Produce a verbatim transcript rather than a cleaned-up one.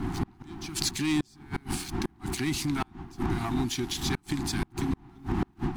Wirtschaftskrise, Thema Griechenland. Wir haben uns jetzt sehr viel Zeit genommen,